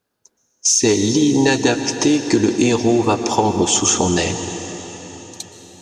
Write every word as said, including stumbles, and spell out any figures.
C'est l'inadapté que le héros va prendre sous son aile.